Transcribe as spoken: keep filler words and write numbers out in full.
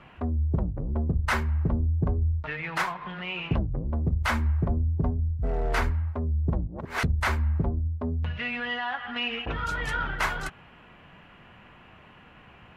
Do you want me? Do you love me?